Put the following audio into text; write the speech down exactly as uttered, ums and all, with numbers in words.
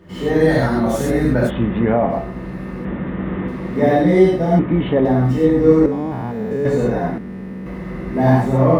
شعر حماسه بسیجی‌ها. گله دان پیش لمچه دور زدن، لحظه ها